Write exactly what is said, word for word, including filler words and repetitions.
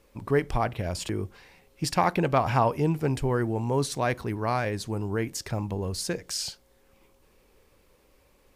great podcast too. He's talking about how inventory will most likely rise when rates come below six.